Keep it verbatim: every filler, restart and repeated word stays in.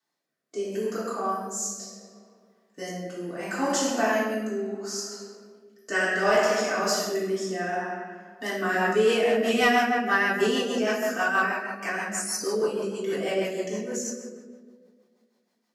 den du bekommst, wenn du ein Coaching bei mir buchst, dann deutlich ausführlicher, wenn mal mehr, mal weniger Fragen, ganz so individuell wie du bist.